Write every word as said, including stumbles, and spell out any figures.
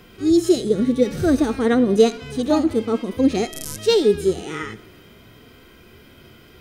一线影视剧的特效化妆总监，其中就包括封神。这一届呀。